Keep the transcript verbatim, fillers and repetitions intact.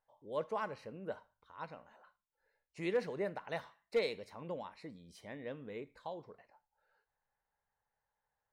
我抓着绳子爬上来了，举着手电打量，这个墙洞啊是以前人为掏出来的。